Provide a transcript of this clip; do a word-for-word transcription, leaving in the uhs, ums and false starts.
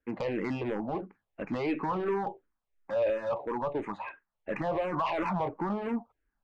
ان كان اللي موجود هتلاقيه كله آه، خروجات وفسح. هتلاقي بقى البحر الاحمر كله